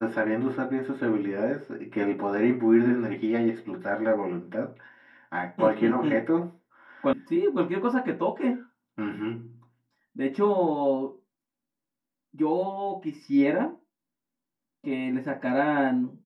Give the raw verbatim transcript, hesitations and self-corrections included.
sabiendo usar bien sus habilidades, que el poder imbuir de energía y explotar la voluntad a cualquier objeto. Cual- sí, cualquier cosa que toque. Ujú. De hecho, yo quisiera que le sacaran